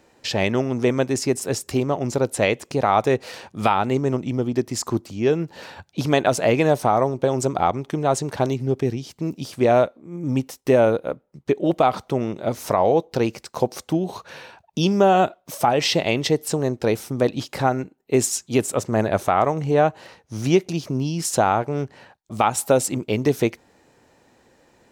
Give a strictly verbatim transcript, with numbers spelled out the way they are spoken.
Erscheinung. Und wenn wir das jetzt als Thema unserer Zeit gerade wahrnehmen und immer wieder diskutieren, ich meine, aus eigener Erfahrung bei unserem Abendgymnasium kann ich nur berichten, ich wäre mit der Beobachtung, Frau trägt Kopftuch, immer falsche Einschätzungen treffen, weil ich kann es jetzt aus meiner Erfahrung her wirklich nie sagen, was das im Endeffekt